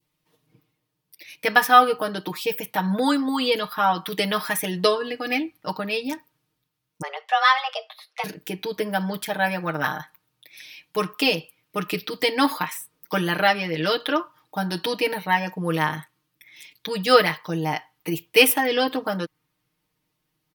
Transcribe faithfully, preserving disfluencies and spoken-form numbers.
¿Te ha pasado que cuando tu jefe está muy, muy enojado, tú te enojas el doble con él o con ella? Bueno, es probable que tú, te... que tú tengas mucha rabia guardada. ¿Por qué? Porque tú te enojas con la rabia del otro cuando tú tienes rabia acumulada. Tú lloras con la tristeza del otro cuando